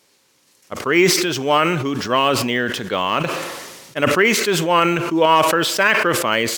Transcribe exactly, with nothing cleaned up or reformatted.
A priest is one who draws near to God, and a priest is one who offers sacrifice